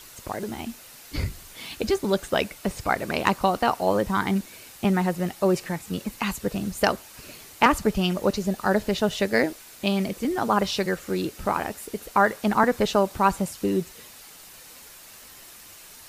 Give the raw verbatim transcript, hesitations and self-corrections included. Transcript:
Spartame. It just looks like aspartame. I call it that all the time, and my husband always corrects me. It's aspartame. So aspartame, which is an artificial sugar, and it's in a lot of sugar-free products. It's art in artificial processed foods